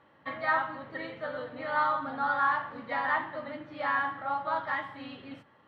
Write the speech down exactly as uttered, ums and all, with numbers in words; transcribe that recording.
Putri Teluk Nilau menolak ujaran kebencian, provokasi,